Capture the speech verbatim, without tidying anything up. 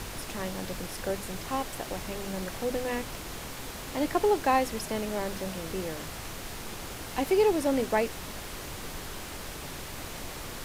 was trying on different skirts and tops that were hanging on the clothing rack, and a couple of guys were standing around drinking beer. I figured it was only right